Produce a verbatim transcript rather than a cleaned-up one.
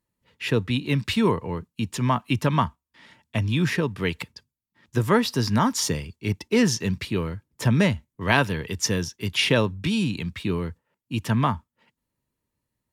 shall be impure, or itama, itama, and you shall break it. The verse does not say it is impure, tameh. Rather, it says it shall be impure, itama.